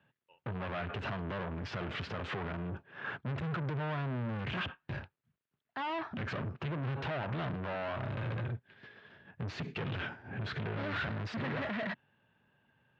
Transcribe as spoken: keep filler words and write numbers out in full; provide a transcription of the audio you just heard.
om vad verket handlar om istället för att ställa frågan, men tänk om det var en rapp. Ja. Liksom. Tänk om den här tavlan var eh, en cykel. Hur skulle det kännas då?